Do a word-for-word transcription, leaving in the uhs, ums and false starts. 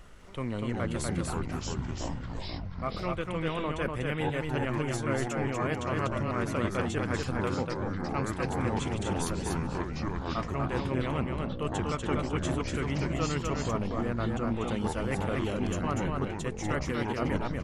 대통령이 밝혔습니다. 마크롱 대통령은 어제 베냐민 네타냐후 이스라엘 총리와의 전화통화에서 이같이 밝혔다고 프랑스 대통령실이 전했습니다. 마크롱 대통령은 또 즉각적이고 지속적인 휴전을 촉구하는 유엔 안전보장이사회 결의안 초안을 곧 제출할 계획이라며